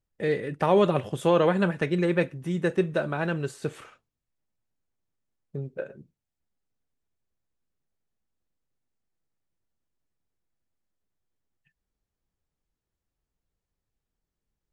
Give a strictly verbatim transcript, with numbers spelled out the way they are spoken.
آه، تعود على الخساره، واحنا محتاجين لعيبه جديده تبدا معانا من الصفر. انت.